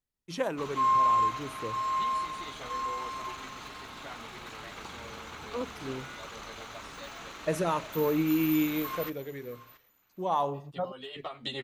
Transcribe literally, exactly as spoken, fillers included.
Licello per imparare, giusto? Sì, sì, sì, c'avevo c'avevo quindici sedici anni, quindi non è che sono Ottimo. stato proprio bassette. Esatto, i... capito, capito. Wow, Tipo i bambini